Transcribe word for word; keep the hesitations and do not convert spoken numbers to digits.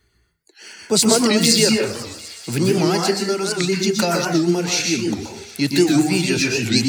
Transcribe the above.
Посмотри в зеркало, внимательно разгляди каждую морщинку, и ты увидишь